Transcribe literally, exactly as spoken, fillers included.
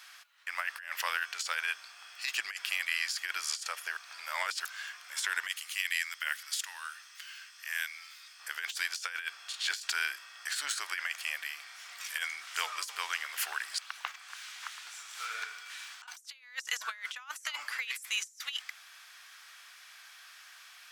And my grandfather decided he could make candy as good as the stuff they were, you know, they started making candy in the back of the store, and eventually decided just to exclusively make candy, and built this building in the forties. Upstairs is where Johnson creates these sweet